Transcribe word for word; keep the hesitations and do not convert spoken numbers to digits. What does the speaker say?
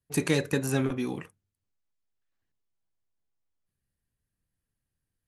اتيكيت كده زي ما بيقولوا.